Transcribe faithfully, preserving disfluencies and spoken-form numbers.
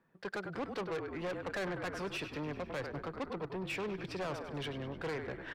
Ты как будто бы, я, по крайней мере, так звучит, ты мне поправь, но как будто бы ты ничего не потерял с понижением грейда.